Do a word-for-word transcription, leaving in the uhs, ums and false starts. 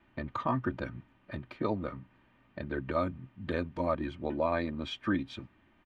and conquered them and killed them, and their dead bodies will lie in the streets of